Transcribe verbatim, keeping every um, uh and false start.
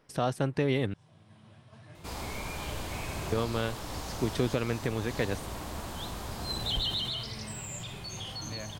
Está bastante bien. Idioma, escucho usualmente música, ya está. Mira,